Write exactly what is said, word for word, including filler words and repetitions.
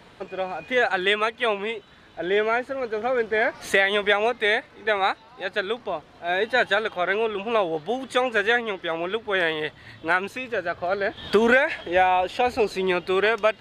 ที่อันเลมาเกี่ยวมีอันเลมาซึ่งมันจะเท่าเป็นเตะแสงยงเปียงหมดเตะอีเดมาอยากจะลุกป่ะเอ้ยจะจะเลยขอเรื่องลุงพวกเราว่าบูจ้องจะจะยงเปียงหมดลุกไปยังไงงามซีจะจะขอเลยตัวเร่ยาชอบส่งสิ่งอย่างตัวเร่บัด